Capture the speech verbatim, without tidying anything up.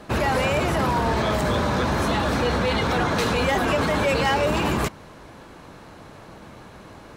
Llavero. O sea, si él viene para un pequeño. Ella siempre llegaba y